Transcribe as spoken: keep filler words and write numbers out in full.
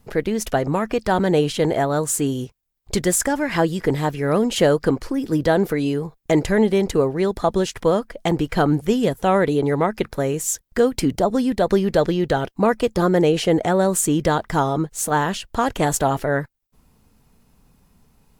Produced by Market Domination, L L C. To discover how you can have your own show completely done for you and turn it into a real published book and become the authority in your marketplace, go to w w w dot market domination l l c dot com slash podcast offer.